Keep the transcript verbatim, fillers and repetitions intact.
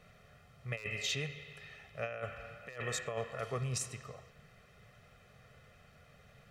medici eh, per lo sport agonistico.